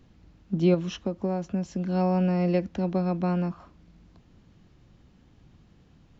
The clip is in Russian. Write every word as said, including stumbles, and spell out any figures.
девушка классно сыграла на электробарабанах